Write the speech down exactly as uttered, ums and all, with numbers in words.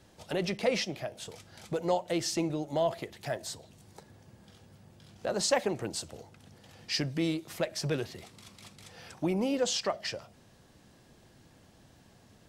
an education council, but not a single market council. Now, the second principle should be flexibility. We need a structure